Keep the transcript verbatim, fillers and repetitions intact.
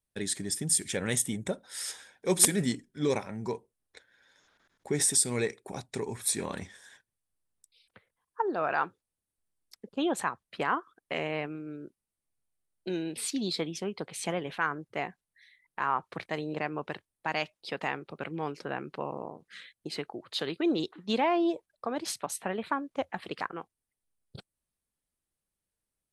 a rischio di estinzione, cioè non è estinta, e opzione D, l'orango. Queste sono le quattro opzioni. Allora, che io sappia, ehm, mh, si dice di solito che sia l'elefante a portare in grembo per parecchio tempo, per molto tempo, i suoi cuccioli. Quindi direi come risposta l'elefante africano.